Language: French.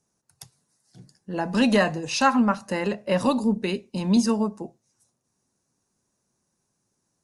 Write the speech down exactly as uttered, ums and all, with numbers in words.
La brigade Charles Martel est regroupée et mise au repos.